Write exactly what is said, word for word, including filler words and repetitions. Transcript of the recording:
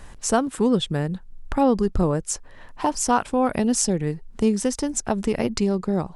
Some foolish men, probably poets, have sought for and asserted the existence of the ideal girl.